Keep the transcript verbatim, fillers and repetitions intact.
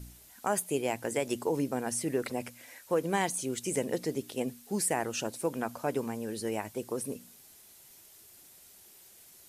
Azt írják az egyik oviban a szülőknek, hogy március tizenötödikén Huszárosat fognak hagyományőrző játékozni.